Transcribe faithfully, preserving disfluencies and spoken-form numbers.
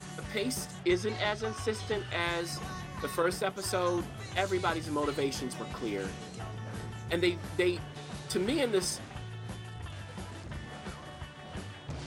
The pace isn't as insistent as the first episode. Everybody's motivations were clear. And they, they, to me in this,